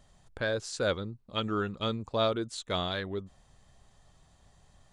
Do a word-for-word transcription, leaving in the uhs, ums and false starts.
Past seven, under an unclouded sky with